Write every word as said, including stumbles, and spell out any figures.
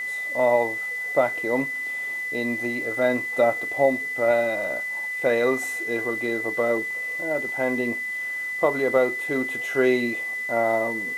of vacuum. In the event that the pump uh, fails, it will give about, uh, depending, probably about two to three um,